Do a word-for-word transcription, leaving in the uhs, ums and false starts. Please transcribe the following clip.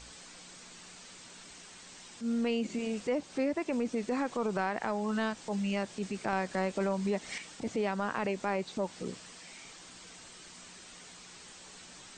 Me hiciste, fíjate que me hiciste acordar a una comida típica de acá de Colombia que se llama arepa de choclo.